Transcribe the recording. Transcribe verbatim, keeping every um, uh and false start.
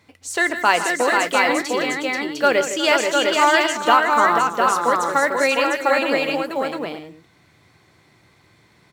Certified Sports Guarantee. Go to C S G cards dot com. Sports card grading for the win.